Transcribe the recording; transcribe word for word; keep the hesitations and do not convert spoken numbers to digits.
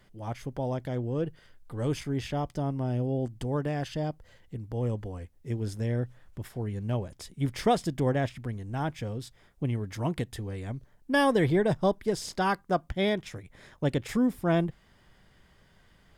watch football like I would, grocery shopped on my old DoorDash app, and boy, oh boy, it was there before you know it. You've trusted DoorDash to bring you nachos when you were drunk at two a.m. Now they're here to help you stock the pantry. Like a true friend,